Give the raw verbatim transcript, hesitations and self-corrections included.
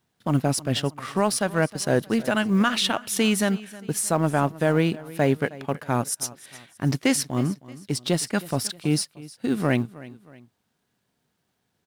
one of our special crossover episodes. We've done a mashup season with some of our very favourite podcasts. And this one is Jessica Fosteke's Hoovering.